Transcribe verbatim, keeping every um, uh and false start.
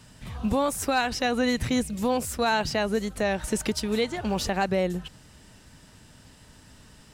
Bonsoir chères auditrices, bonsoir chers auditeurs. C'est ce que tu voulais dire mon cher Abel?